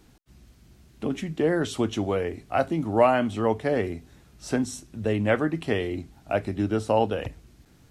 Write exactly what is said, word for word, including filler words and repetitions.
Don't you dare switch away. I think rhymes are okay. Since they never decay, I could do this all day.